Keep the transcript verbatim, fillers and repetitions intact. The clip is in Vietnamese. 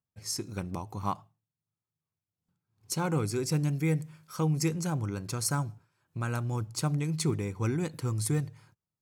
sự gắn bó của họ. Trao đổi giữa chân nhân viên không diễn ra một lần cho xong, mà là một trong những chủ đề huấn luyện thường xuyên